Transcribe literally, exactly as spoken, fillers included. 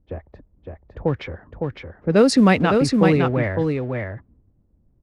torture, torture. For those who might not be fully aware, fully aware.